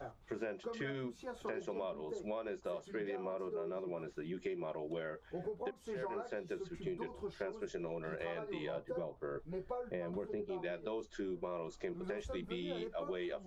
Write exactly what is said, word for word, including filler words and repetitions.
present two potential models. One is the Australian model, and another one is the U K model, where there's shared incentives between the transmission owner and the uh, developer. And we're thinking that those two models can potentially be a way of